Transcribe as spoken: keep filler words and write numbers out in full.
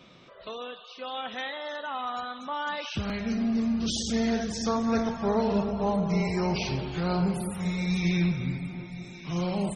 Put your head on my shining in the sand, sound like a pearl upon the ocean. Come and feel me. Oh.